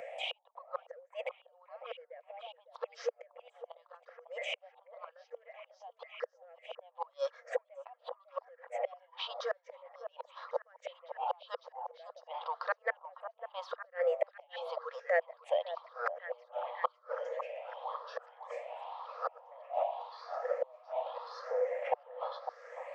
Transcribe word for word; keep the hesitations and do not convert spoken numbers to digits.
pentru Ucraina pe suveranitate și securitatea țării.